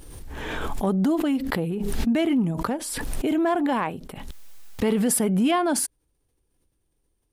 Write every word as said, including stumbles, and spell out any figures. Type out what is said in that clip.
O du vaikai, berniukas ir mergaitė, per visą dieną